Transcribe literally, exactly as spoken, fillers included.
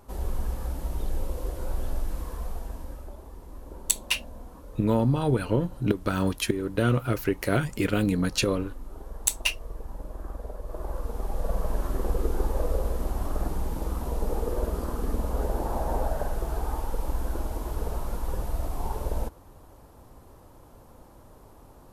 Ngo ma oweko Lubanga ocweyo dano Africa i rangi macol?